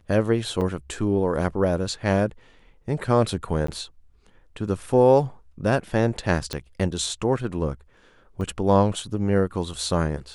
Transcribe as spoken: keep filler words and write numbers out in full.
every sort of tool or apparatus had, in consequence, to the full that fantastic and distorted look which belongs to the miracles of science.